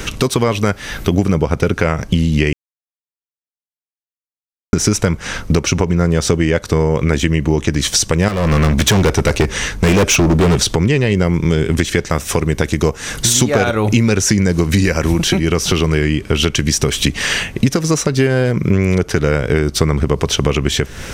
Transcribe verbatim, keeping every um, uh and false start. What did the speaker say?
To, co ważne, to główna bohaterka i jej system do przypominania sobie, jak to na Ziemi było kiedyś wspaniale. Ona nam wyciąga te takie najlepsze, ulubione wspomnienia i nam wyświetla w formie takiego super V R-u. Imersyjnego V R-u, czyli rozszerzonej rzeczywistości. I to w zasadzie tyle, co nam chyba potrzeba, żeby się